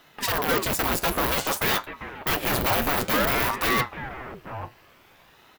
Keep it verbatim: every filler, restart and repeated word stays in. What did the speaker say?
started reaching some of the stuff on his just like his wife was dirty.